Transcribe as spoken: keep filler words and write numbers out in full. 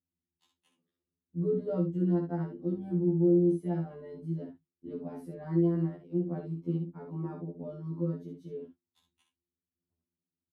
Goodluck Jonathan, onye bụbu onyeisiala Naịjirịa, lekwasịrị anya na ịkwalite agụmakwụkwọ n'oge ọchịchị ya.